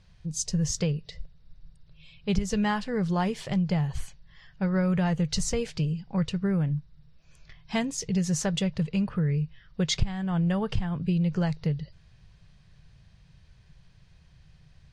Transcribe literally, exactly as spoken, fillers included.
to the state. It is a matter of life and death, a road either to safety or to ruin. Hence it is a subject of inquiry which can on no account be neglected.